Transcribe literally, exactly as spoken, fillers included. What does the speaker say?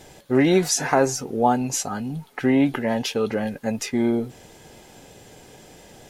Reeves has one son, three grandchildren, and two